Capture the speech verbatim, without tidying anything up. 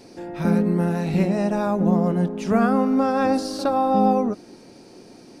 Hide my head, I wanna drown my sorrow.